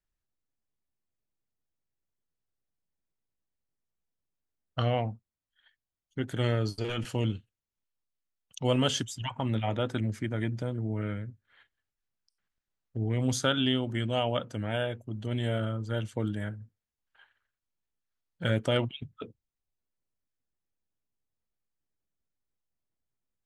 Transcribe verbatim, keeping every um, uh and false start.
اه، فكرة زي الفل. هو المشي بصراحة من العادات المفيدة جدا و... ومسلي وبيضيع وقت معاك والدنيا زي الفل يعني. آه طيب.